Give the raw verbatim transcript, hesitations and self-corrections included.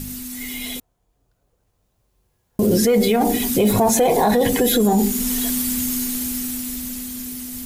Nous aidions les Français à rire plus souvent.